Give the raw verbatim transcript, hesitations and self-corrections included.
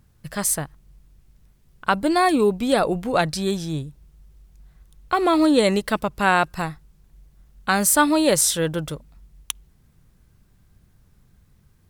Kasa. Abena yɛ obi a obu adeɛ yie. Ama ho yɛ nika papaapa. Ansa ho yɛ sere dodo.